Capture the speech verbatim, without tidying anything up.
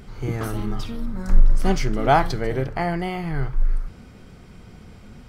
Him. Sentry mode. Sentry mode activated. Oh no.